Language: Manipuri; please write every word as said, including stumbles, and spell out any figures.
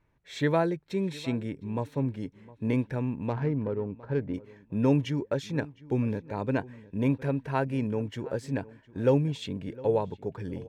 ꯁꯤꯕꯥꯂꯤꯛ ꯆꯤꯡꯁꯤꯡꯒꯤ ꯃꯐꯝꯒꯤ ꯅꯤꯡꯊꯝ ꯃꯍꯩ ꯃꯔꯣꯡ ꯈꯔꯗꯤ ꯅꯣꯡꯖꯨ ꯑꯁꯤꯅ ꯄꯨꯝꯅ ꯇꯥꯕꯅ ꯅꯤꯡꯊꯝꯊꯥꯒꯤ ꯅꯣꯡꯖꯨ ꯑꯁꯤꯅ ꯂꯧꯃꯤꯁꯤꯡꯒꯤ ꯑꯋꯥꯕ ꯀꯣꯛꯍꯜꯂꯤ꯫